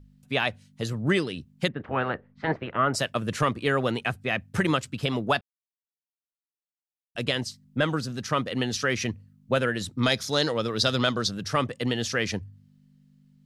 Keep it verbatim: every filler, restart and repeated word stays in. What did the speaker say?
F B I has really hit the toilet since the onset of the Trump era, when the F B I pretty much became a weapon against members of the Trump administration, whether it is Mike Flynn or whether it was other members of the Trump administration.